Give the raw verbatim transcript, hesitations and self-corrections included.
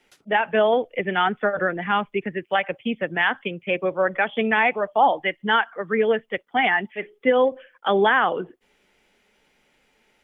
That bill is a non-starter in the House because it's like a piece of masking tape over a gushing Niagara Falls. It's not a realistic plan. It still allows